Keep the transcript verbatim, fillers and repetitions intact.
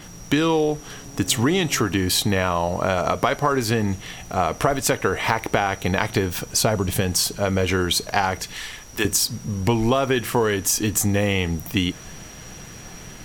bill that's reintroduced now, uh, a bipartisan uh, Private Sector Hackback and Active Cyber Defense uh, Measures Act that's beloved for its its name, the